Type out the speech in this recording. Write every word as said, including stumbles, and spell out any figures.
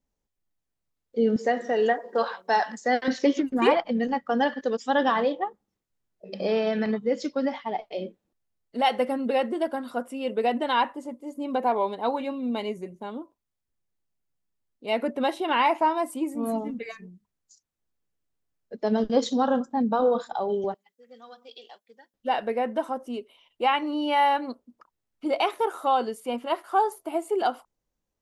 المسلسل ده تحفة، بس أنا مشكلتي معاه إن أنا كنا أنا كنت بتفرج عليها، آه، ما نزلتش كل الحلقات. لا ده كان بجد، ده كان خطير بجد. انا قعدت ست سنين بتابعه من اول يوم ما نزل، فاهمه؟ يعني كنت ماشيه معاه، فاهمه؟ سيزون سيزون اه. بجد. طب ما جاش مرة مثلا بوخ أو حسيت إن هو تقل أو كده؟ لا بجد خطير. يعني آم، في الاخر خالص، يعني في الاخر خالص تحسي الافكار